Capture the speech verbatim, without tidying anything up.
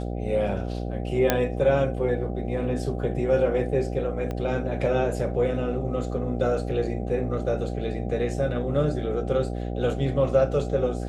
Ya, aquí entran pues opiniones subjetivas a veces que lo mezclan, a cada se apoyan a unos con un datos que les inter- unos datos que les interesan a unos y los otros los mismos datos te los